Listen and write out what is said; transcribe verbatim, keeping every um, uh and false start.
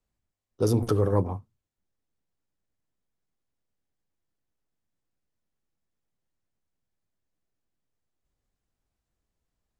لازم تجربها.